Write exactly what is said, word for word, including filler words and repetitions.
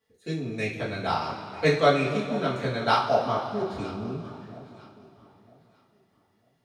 ซึ่งในแคนาดาเป็นกรณีที่ผู้นำแคนาดาออกมาพูดถึง